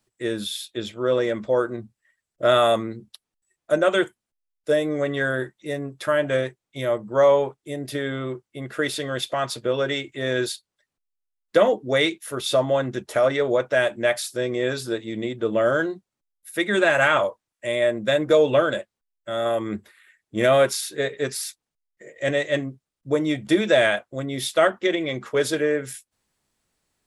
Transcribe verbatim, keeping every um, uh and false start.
is is really important. Um, another thing when you're in trying to, you know, grow into increasing responsibility is don't wait for someone to tell you what that next thing is that you need to learn. Figure that out and then go learn it. Um, you know, it's, it, it's, and, and when you do that, when you start getting inquisitive,